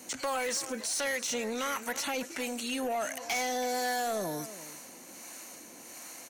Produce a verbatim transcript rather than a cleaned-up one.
Bars for searching, not for typing U R Ls.